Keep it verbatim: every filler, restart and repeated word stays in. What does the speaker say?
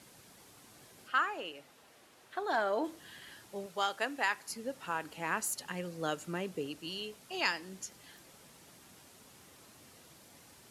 Hi. Hello. Welcome back to the podcast. I love my baby. And